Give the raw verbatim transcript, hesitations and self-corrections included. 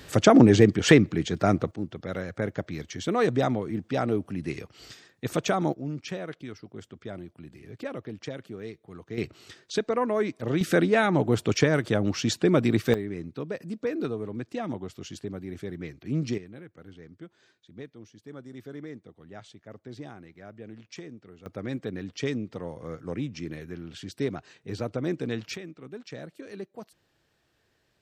Facciamo un esempio semplice, tanto appunto per, per capirci. Se noi abbiamo il piano euclideo e facciamo un cerchio su questo piano euclideo, è chiaro che il cerchio è quello che è. Se però noi riferiamo questo cerchio a un sistema di riferimento, beh, dipende dove lo mettiamo questo sistema di riferimento. In genere, per esempio, si mette un sistema di riferimento con gli assi cartesiani che abbiano il centro esattamente nel centro, eh, l'origine del sistema esattamente nel centro del cerchio, e l'equazione